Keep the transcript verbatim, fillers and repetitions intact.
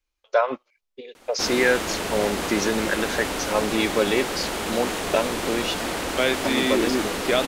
verdammt viel passiert und die sind im Endeffekt, haben die überlebt, monatelang durch. Weil die, die anderen